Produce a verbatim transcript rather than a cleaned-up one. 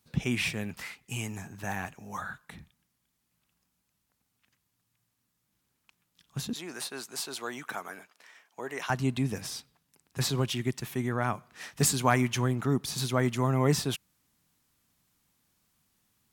patient in that work. This is you. This is this is where you come in. Where do you, how do you do this? This is what you get to figure out. This is why you join groups. This is why you join Oasis.